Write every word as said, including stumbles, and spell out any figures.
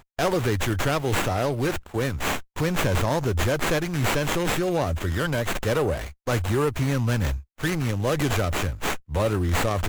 Elevate your travel style with Quince. Quince has all the jet-setting essentials you'll want for your next getaway, like European linen, premium luggage options, buttery soft